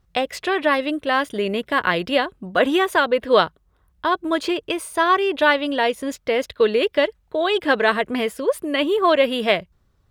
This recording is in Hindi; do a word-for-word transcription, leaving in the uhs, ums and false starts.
एक्स्ट्रा ड्राइविंग क्लास लेने का आइडिया बढ़िया साबित हुआ। अब मुझे इस सारे ड्राइविंग लाइसेंस टेस्ट को लेकर कोई घबराहट महसूस नहीं हो रही है।